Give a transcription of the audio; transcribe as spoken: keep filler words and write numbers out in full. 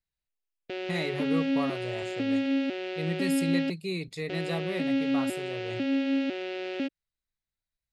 হ্যাঁ, এভাবেও করা যায় আসলে। এমনিতে সিলেটে কি ট্রেনে যাবে নাকি বাসে যাবে?